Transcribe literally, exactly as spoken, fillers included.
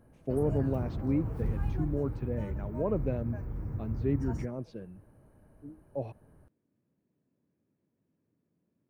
four of them last week. They had two more today. Now, one of them on Xavier Johnson. Oh,